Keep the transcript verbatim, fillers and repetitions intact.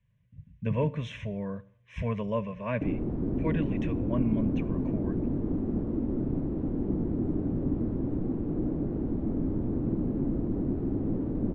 The vocals for For the Love of Ivy reportedly took one month to record.